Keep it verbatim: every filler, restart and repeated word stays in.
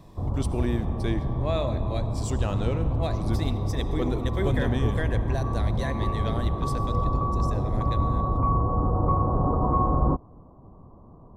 Plus pour les. T'sais, ouais, ouais, ouais. C'est sûr qu'il y en a, là. Ouais, tu sais, il n'y a pas eu aucun, aucun de plate dans le gang, mais il y en a vraiment les plus à fun que d'autres. C'était vraiment comme.